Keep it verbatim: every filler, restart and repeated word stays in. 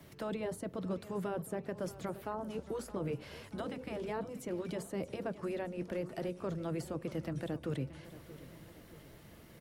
ktorá se подготвуваат за катастрофални услови, додека илјадници луѓе се евакуирани пред рекордно високите температури.